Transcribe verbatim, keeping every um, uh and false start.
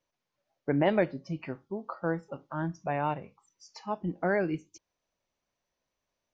Remember to take your full course of antibiotics. Stop an early stage.